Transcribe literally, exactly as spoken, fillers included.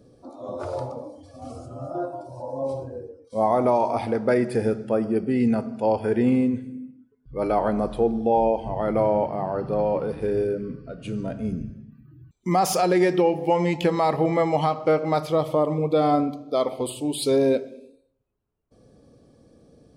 وعلى أهل بيته الطيبين الطاهرين ولعنة الله على أعدائهم أجمعين. مسئله دومی که مرحوم محقق مطرح فرمودند در خصوص